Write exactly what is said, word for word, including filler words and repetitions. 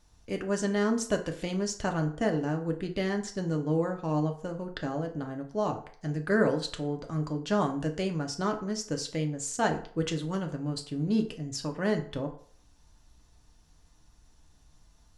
It was announced that the famous Tarantella would be danced in the lower hall of the hotel at nine o'clock, and the girls told Uncle John that they must not miss this famous sight, which is one of the most unique in Sorrento.